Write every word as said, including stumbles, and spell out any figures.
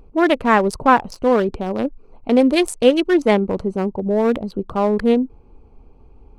Mordecai was quite a storyteller, and in this Abe resembled his Uncle Mord, as we called him.